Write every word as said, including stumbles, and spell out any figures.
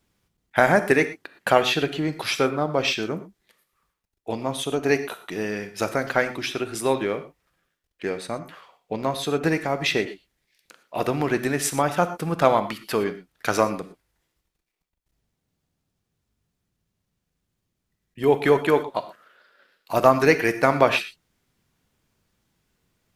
He he, direkt karşı rakibin kuşlarından başlıyorum. Ondan sonra direkt e, zaten Kayn kuşları hızlı alıyor biliyorsan. Ondan sonra direkt abi şey adamın redine smite attı mı tamam bitti oyun. Kazandım. Yok yok yok. A- Adam direkt redden baş.